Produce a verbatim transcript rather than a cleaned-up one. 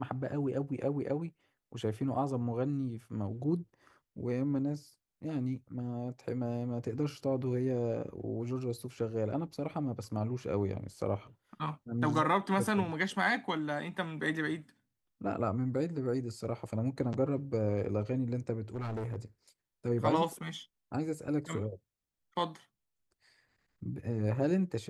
محبة قوي قوي قوي قوي، وشايفينه اعظم مغني في- موجود. واما ناس يعني ما تح... ما, ما تقدرش تقعد وهي وجورج وسوف شغال. انا بصراحة ما بسمعلوش قوي يعني الصراحة. اه، مش لو زي جربت مثلا وما جاش معاك، ولا انت من بعيد لبعيد؟ لا لا، من بعيد لبعيد الصراحة. فانا ممكن اجرب آه، الاغاني اللي انت بتقول عليها دي. طيب عايز خلاص ماشي. عايز اسألك تمام. سؤال. اتفضل. ب- آه، هل انت